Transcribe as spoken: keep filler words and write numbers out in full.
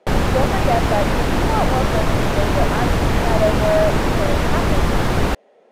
Don't forget that if you want more friends to stay, your auntie head over to